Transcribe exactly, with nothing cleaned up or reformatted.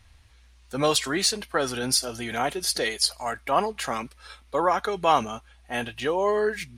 The most recent Presidents of the United States are Donald Trump, Barack Obama, and George